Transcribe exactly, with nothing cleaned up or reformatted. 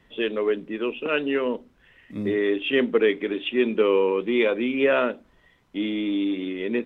Hace noventa y dos años, mm. eh, siempre creciendo día a día, y en